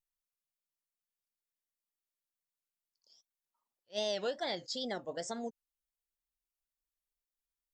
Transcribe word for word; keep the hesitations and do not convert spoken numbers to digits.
Eh, voy con el chino porque son muy...